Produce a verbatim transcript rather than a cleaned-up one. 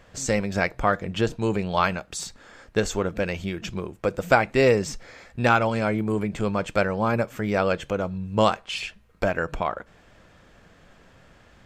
same exact park and just moving lineups, this would have been a huge move. But the fact is, not only are you moving to a much better lineup for Yelich, but a much better park.